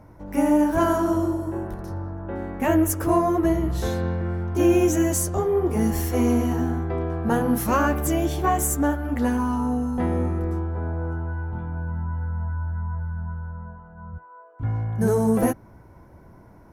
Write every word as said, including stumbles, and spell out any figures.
Geraubt, ganz komisch, dieses ungefähr. Man fragt sich, was man glaubt. November